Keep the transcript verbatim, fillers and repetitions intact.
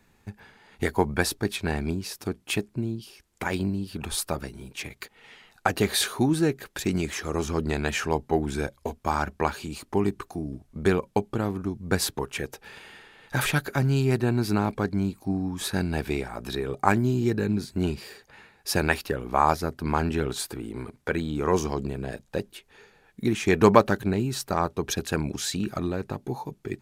jako bezpečné místo četných tajných dostaveníček. A těch schůzek, při nichž rozhodně nešlo pouze o pár plachých polibků, byl opravdu bezpočet. Avšak ani jeden z nápadníků se nevyjádřil, ani jeden z nich se nechtěl vázat manželstvím, prý rozhodně ne teď, když je doba tak nejistá, to přece musí Adléta pochopit.